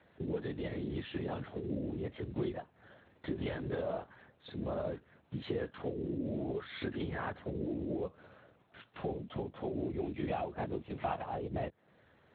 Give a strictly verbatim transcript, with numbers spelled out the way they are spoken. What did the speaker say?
我这点一是养宠物也挺贵的，这边的什么一些宠物食品啊、宠物宠宠宠物用具啊，我看都挺发达，也卖。